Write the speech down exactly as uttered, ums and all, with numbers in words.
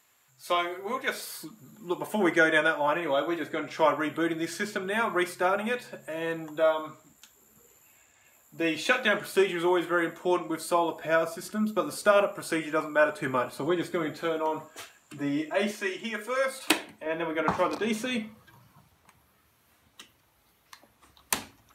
So we'll just, look, before we go down that line anyway, we're just going to try rebooting this system now, restarting it, and um, the shutdown procedure is always very important with solar power systems, but the startup procedure doesn't matter too much. So we're just going to turn on the A C here first, and then we're going to try the D C.